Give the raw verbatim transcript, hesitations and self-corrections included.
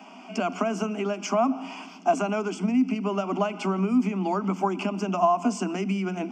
Uh, President-elect Trump, as I know there's many people that would like to remove him, Lord, before he comes into office, and maybe even